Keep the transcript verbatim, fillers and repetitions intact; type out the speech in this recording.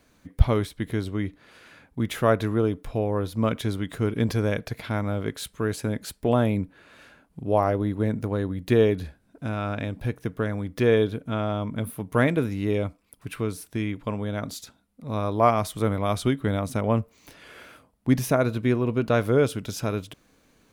post because we we tried to really pour as much as we could into that to kind of express and explain why we went the way we did uh, and picked the brand we did. Um, and for Brand of the Year, which was the one we announced uh, last, was only last week we announced that one, we decided to be a little bit diverse. We decided to